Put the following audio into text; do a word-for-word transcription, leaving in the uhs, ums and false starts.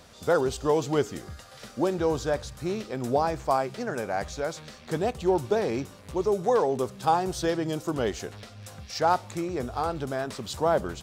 Veris grows with you. Windows X P and Wi-Fi internet access connect your bay with a world of time-saving information. ShopKey and on-demand subscribers